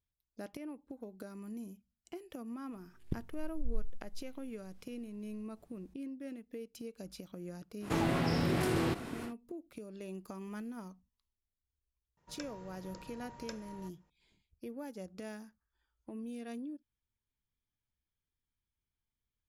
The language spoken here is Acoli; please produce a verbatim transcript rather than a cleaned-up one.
Latin opuko ogamo ni ento mama atwero wot aciko yo atin i ning ma kun in bene pe itye ka ciko yo atin. Min opuk oling kong manok ci owaco ki latine ni iwaco ada omyero anyut